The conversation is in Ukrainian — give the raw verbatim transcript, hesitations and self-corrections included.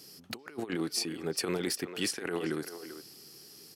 до революції, націоналісти після революції.